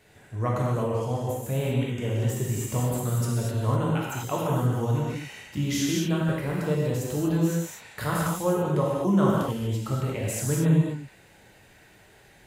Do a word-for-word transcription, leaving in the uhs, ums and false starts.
Rock'n'Roll Hall of Fame, in deren Liste die Stones neunzehnhundertneunundachtzig aufgenommen wurden, die schrieb nach Bekanntwerden des Todes: Kraftvoll und doch unaufdringlich konnte er swingen,